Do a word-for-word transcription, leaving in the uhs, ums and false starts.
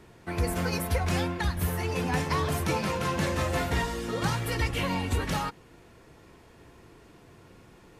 Please kill me. I'm not singing. I'm asking. Locked in a cage with all